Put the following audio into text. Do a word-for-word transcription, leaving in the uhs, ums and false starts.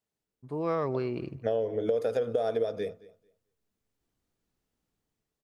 موضوع و اه، من اللي هو تعتمد بقى عليه بعدين.